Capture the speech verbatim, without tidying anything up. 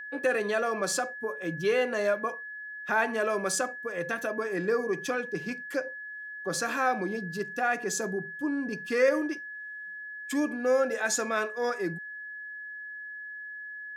yontere nyalawma sappo e jeenayaɓo ha nyalawma sappo e tataɓo e lewru colte hikka ko saha mo yejjittaake sabu pundi kewndi cuudnondi asaman o e